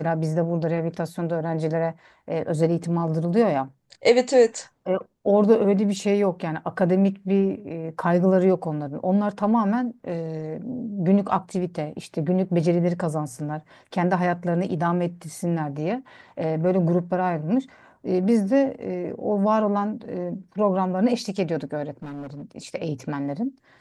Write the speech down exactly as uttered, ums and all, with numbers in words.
Mesela bizde burada rehabilitasyonda öğrencilere e, özel eğitim aldırılıyor ya. Evet, evet. E, Orada öyle bir şey yok yani akademik bir e, kaygıları yok onların. Onlar tamamen e, günlük aktivite, işte günlük becerileri kazansınlar, kendi hayatlarını idame ettirsinler diye e, böyle gruplara ayrılmış. E, biz de e, o var olan e, programlarına eşlik ediyorduk öğretmenlerin, işte eğitmenlerin.